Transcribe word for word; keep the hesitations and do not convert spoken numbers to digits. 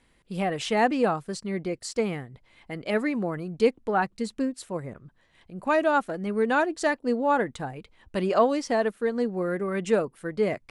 He had a shabby office near Dick's stand, and every morning Dick blacked his boots for him. And quite often they were not exactly watertight, but he always had a friendly word or a joke for Dick.